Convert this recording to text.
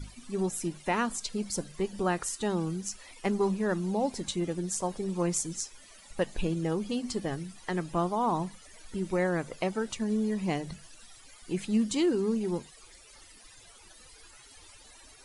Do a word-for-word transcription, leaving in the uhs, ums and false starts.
You will see vast heaps of big black stones, and will hear a multitude of insulting voices. But pay no heed to them, and above all, beware of ever turning your head. If you do, you will...